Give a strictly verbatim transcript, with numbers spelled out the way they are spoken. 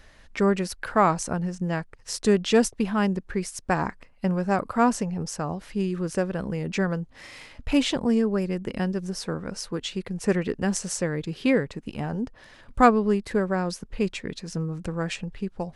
George's cross on his neck stood just behind the priest's back, and without crossing himself, he was evidently a German, patiently awaited the end of the service, which he considered it necessary to hear to the end, probably to arouse the patriotism of the Russian people.